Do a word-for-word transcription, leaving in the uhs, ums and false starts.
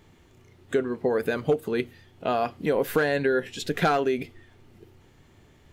good rapport with them. Hopefully, uh, you know, a friend or just a colleague